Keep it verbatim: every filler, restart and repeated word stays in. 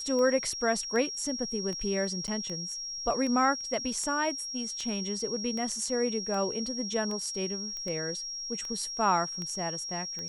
Stuart expressed great sympathy with Pierre's intentions, but remarked that besides these changes it would be necessary to go into the general state of affairs, which was far from satisfactory.